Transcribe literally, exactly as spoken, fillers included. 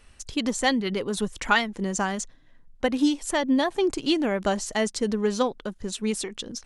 He descended, it was with triumph in his eyes, but he said nothing to either of us as to the result of his researches.